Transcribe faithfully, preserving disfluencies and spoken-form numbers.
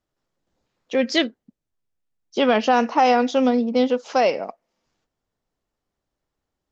就基基本上太阳之门一定是废了。